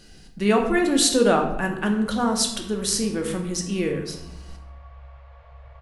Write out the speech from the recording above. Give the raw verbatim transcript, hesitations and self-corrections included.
The operator stood up and unclasped the receiver from his ears.